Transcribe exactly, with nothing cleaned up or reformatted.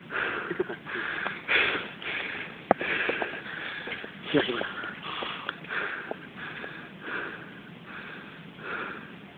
Itu pasti. Ya, gimana?